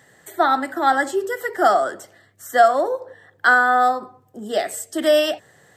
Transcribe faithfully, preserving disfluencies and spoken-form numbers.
Pharmacology difficult. So, uh, yes, today